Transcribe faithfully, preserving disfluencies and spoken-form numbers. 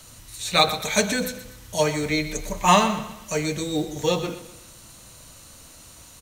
Salat al-Tahajjud, or you read the Quran, or you do verbal